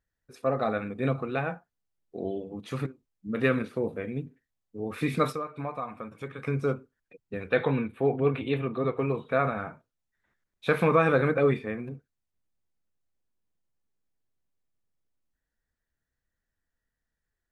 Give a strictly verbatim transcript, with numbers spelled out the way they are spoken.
تتفرج على المدينة كلها وتشوف المدينة من فوق، فاهمني؟ وفي في نفس الوقت مطعم، فانت فكرة ان انت يعني تاكل من فوق برج ايفل الجو ده كله وبتاع، انا شايف الموضوع هيبقى جامد قوي، فاهمني؟